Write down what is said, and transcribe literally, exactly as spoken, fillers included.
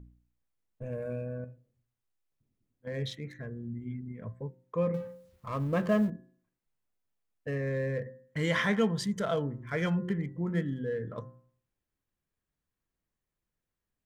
آه ماشي، خليني أفكر. عامة، آه هي حاجة بسيطة قوي، حاجة ممكن يكون ال- الأط-